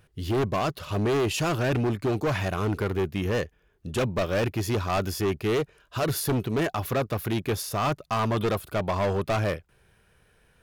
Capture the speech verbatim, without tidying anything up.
یہ بات ہمیشہ غیر ملکیوں کو حیران کر دیتی ہے جب بغیر کسی حادثے کے ہر سمت میں افراتفری کے ساتھ آمد و رفت کا بہاؤ ہوتا ہے۔